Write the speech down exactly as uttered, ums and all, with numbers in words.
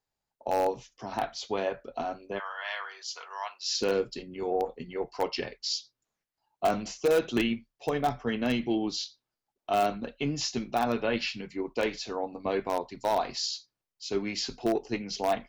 of perhaps where um, there are areas that are underserved in your in your projects. And thirdly, PoiMapper enables um, instant validation of your data on the mobile device. So we support things like